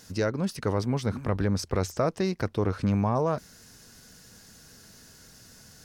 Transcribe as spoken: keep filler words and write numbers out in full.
Диагностика возможных проблем с простатой, которых немало.